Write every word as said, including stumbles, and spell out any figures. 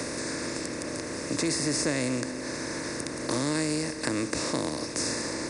And Jesus is saying, I am part